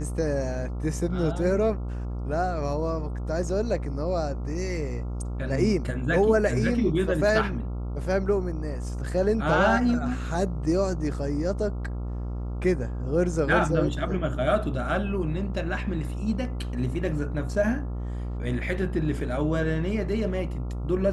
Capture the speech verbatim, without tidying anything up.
تست... تسيبني اه وتهرب. لا هو كنت عايز اقول لك ان هو قد ايه كان لئيم، كان هو ذكي، كان ذكي لئيم وبيقدر ففاهم، يستحمل. ففاهم لقم الناس. تخيل انت بقى ايوه. حد يقعد يخيطك كده غرزة لا غرزة ده مش قبل وانت. ما يخيطوا، ده قال له ان انت اللحم اللي في ايدك، اللي في ايدك ذات نفسها، الحتت اللي في الاولانيه دي ماتت، دول